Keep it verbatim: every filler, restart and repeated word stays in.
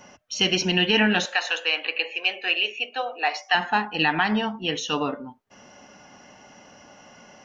Se disminuyeron los casos de enriquecimiento ilícito, la estafa, el amaño y el soborno.